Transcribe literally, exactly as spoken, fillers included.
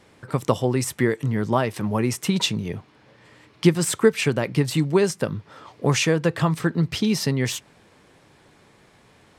of the Holy Spirit in your life and what He's teaching you. Give a scripture that gives you wisdom, or share the comfort and peace in your